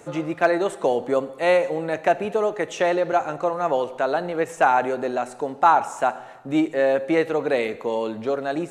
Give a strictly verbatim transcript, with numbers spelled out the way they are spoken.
Oggi di Caleidoscopio è un capitolo che celebra ancora una volta l'anniversario della scomparsa di eh, Pietro Greco, il giornalista